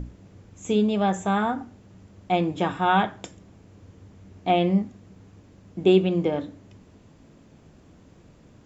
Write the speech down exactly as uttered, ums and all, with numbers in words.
Srinivasa and Jagat and Davinder.